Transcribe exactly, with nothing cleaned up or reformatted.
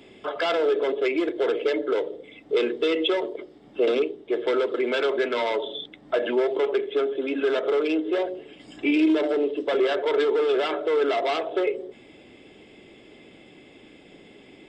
más caro de conseguir, por ejemplo, el techo, ¿sí?, que fue lo primero que nos ayudó Protección Civil de la provincia, y la municipalidad corrió con el gasto de la base